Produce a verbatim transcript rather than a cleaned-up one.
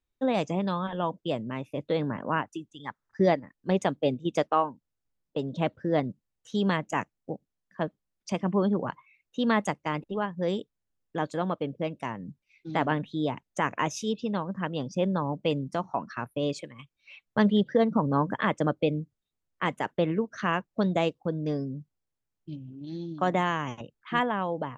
ก็เลยอยากจะให้น้องอะลองเปลี่ยน mindset ตัวเองใหม่ว่าจริงๆอ่ะเพื่อนอ่ะไม่จำเป็นที่จะต้องเป็นแค่เพื่อนที่มาจากเขาใช้คำพูดไม่ถูกอ่ะที่มาจากการที่ว่าเฮ้ยเราจะต้องมาเป็นเพื่อนกันแต่บางทีอ่ะจากอาชีพที่น้องทำอย่างเช่นน้องเป็นเจ้าของคาเฟ่ใช่ไหมบางทีเพื่อนของน้องก็อาจจะมาเป็นอาจจะเป็นลูกค้าคนใดคนหนึ่งก็ได้ถ้าเราแบบ